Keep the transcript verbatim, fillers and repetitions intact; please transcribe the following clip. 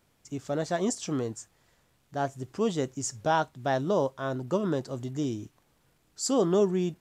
a financial instrument that the project is backed by law and government of the day. So no read